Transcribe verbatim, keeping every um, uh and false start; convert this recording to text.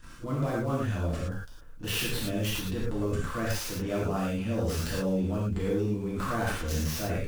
One by one, however, the ships managed to dip below the crests of the outlying hills until only one barely moving craft was in sight.